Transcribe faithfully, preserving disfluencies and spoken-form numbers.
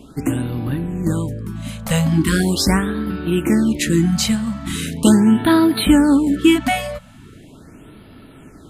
的温柔，等到下一个春秋，等到秋也被